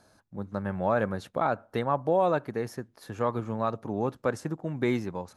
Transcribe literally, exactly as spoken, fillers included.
muito na memória, mas tipo, ah, tem uma bola que daí você você joga de um lado pro outro, parecido com um beisebol,